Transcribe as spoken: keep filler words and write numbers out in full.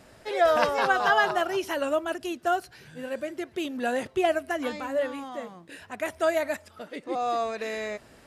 Pero... Se mataban de risa los dos Marquitos y de repente, pim, lo despiertan y el Ay, padre, no. ¿viste? Acá estoy, acá estoy. ¿viste? Pobre.